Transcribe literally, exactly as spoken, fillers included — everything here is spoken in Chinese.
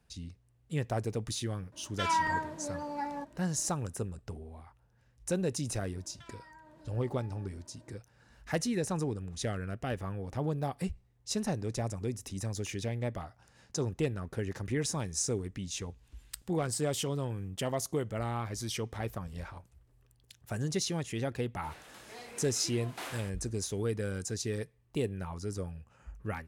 系，因为大家都不希望输在起跑点上。但是上了这么多啊，真的记起来有几个，融会贯通的有几个。还记得上次我的母校人来拜访我，他问到，哎，现在很多家长都一直提倡说，学校应该把这种电脑科学 （computer science） 设为必修，不管是要修那种 JavaScript 啦，还是修 Python 也好，反正就希望学校可以把这些，呃，这个所谓的这些电脑这种软